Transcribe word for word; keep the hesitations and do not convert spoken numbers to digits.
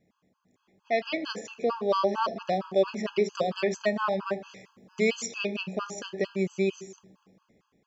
Having a skill will help the ongoing studies to understand how much these techniques affect the disease.